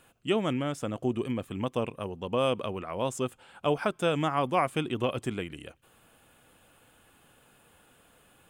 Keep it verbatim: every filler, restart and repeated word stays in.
يوما ما سنقود إما في المطر أو الضباب أو العواصف أو حتى مع ضعف الإضاءة الليلية.